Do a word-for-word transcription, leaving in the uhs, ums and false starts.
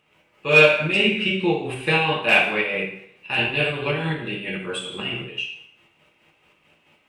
But many people who felt that way had never learned the universal language.